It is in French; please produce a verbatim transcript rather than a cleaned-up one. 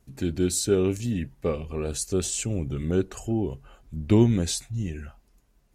Elle est desservie par la station de métro d'Aumesnil.